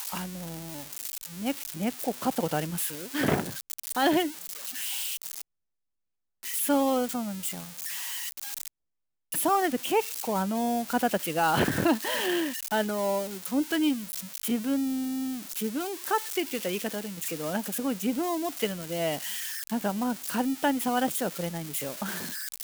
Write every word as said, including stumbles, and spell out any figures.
あの、ね猫飼ったことあります？あれ、そう、そうなんですよ。そうなんです。結構あの方たちがあの、本当に自分、自分勝手って言ったら言い方悪いんですけど、なんかすごい自分を持ってるので、なんかまあ簡単に触らせてはくれないんですよ。